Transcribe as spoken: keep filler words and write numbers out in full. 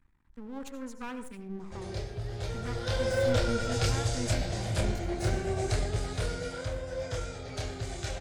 The water was rising in the hole. The rabbit was sinking deeper and deeper into the sea.